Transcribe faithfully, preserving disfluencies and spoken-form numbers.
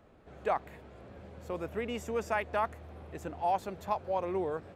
Duck. So the three D Suicide Duck is an awesome topwater lure